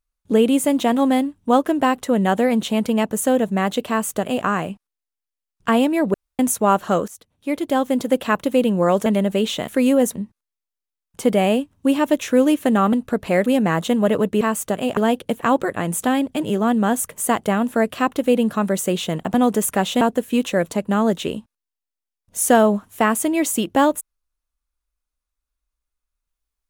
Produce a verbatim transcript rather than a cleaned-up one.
Ladies and gentlemen, welcome back to another enchanting episode of Magicast dot A I. I am your witty and suave host, here to delve into the captivating world and innovation for you as Today, we have a truly phenomenon prepared. We imagine what it would be Magicast dot A I like if Albert Einstein and Elon Musk sat down for a captivating conversation, a panel discussion about the future of technology. So, fasten your seatbelts